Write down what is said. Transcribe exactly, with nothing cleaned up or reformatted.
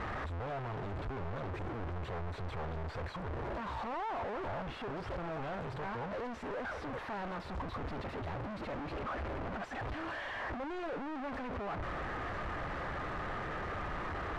Så var man i tunnel till Odenplan centralen i sex år. Jaha, oj. Ja, tjugo för många i Stockholm. Ja, jag är ett stort fan av Stockholms kollektivtrafik. Det måste jag mycket själv. Men nu, nu väntar vi på